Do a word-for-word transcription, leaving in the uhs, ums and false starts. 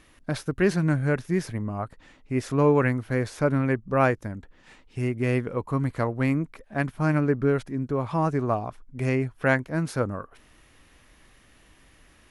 As the prisoner heard this remark, his lowering face suddenly brightened. He gave a comical wink and finally burst into a hearty laugh, gay, frank, and sonorous.